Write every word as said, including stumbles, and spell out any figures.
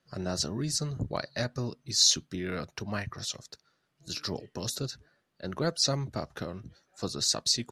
Another reason why Apple is superior to Microsoft, the troll posted, and grabbed some popcorn for the subsequent